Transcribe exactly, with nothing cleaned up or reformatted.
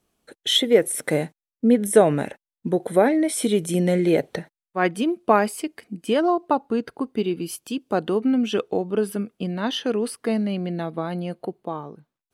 Шведское. Мидсомер. Буквально середина лета. Вадим Пасек делал попытку перевести подобным же образом и наше русское наименование Купалы.